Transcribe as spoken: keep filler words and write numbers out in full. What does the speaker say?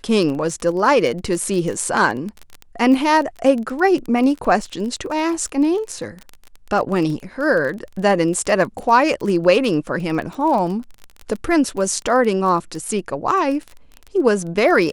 King was delighted to see his son, and had a great many questions to ask and answer. But when he heard that instead of quietly waiting for him at home, the prince was starting off to seek a wife, he was very